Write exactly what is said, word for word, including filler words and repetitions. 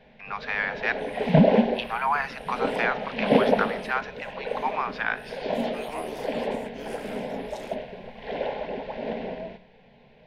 no se debe hacer. Y no le voy a decir cosas feas porque pues también se va a sentir muy incómodo, o sea, es...